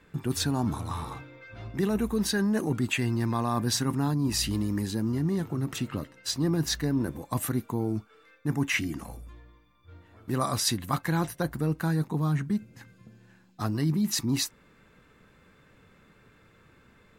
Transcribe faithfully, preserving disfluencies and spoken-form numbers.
Docela malá. Byla dokonce neobyčejně malá ve srovnání s jinými zeměmi, jako například s Německem nebo Afrikou nebo Čínou. Byla asi dvakrát tak velká jako váš byt a nejvíc míst